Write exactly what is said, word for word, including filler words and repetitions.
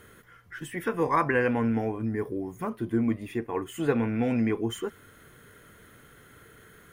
Je suis favorable à l'amendement numéro vingt-deux modifié par le sous-amendement numéro soixante.